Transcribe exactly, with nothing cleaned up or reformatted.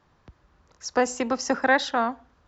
спасибо все хорошо